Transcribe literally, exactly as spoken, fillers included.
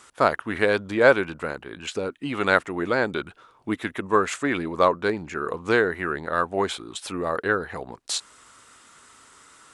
In fact, we had the added advantage that even after we landed, we could converse freely without danger of their hearing our voices through our air helmets.